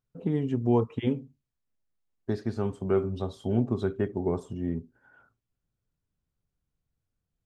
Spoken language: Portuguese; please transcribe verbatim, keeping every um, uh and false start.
Aqui de boa aqui, pesquisando sobre alguns assuntos aqui que eu gosto de